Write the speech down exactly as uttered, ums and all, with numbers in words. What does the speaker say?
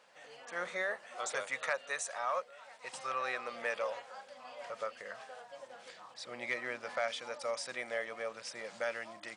through here. Okay. So if you cut this out, it's literally in the middle of up here. So when you get rid of the fascia that's all sitting there, you'll be able to see it better and you dig